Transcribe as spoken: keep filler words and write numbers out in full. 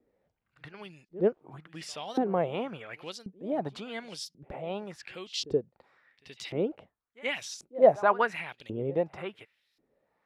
Didn't we, didn't, we... We saw that in Miami. Like, wasn't... Yeah, the G M was paying his coach to... To tank? Yes. Yes, that was happening, and he didn't take it.